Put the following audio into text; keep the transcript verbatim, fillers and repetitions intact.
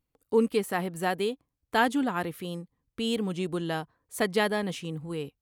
ان کے صاحبزادے تاج العارفین پیر مجیب اللہ سجادہ نشین ہوئے ۔